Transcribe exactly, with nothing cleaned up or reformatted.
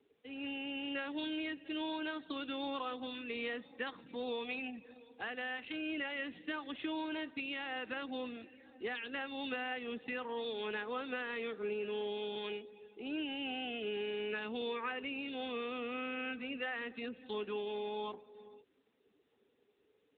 إنهم يثنون صدورهم ليستخفوا منه ألا حين يستغشون ثيابهم يعلم ما يسرون وما يعلنون إنه عليم بذات الصدور.